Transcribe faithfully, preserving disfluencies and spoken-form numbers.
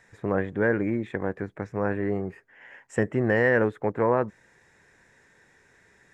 personagens duelistas, vai ter os personagens sentinela, os controladores.